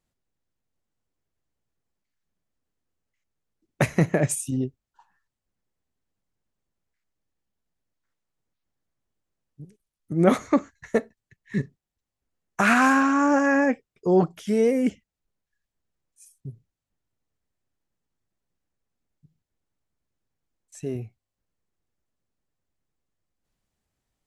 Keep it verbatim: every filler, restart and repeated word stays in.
Sí, no. Ah, ok. Sí.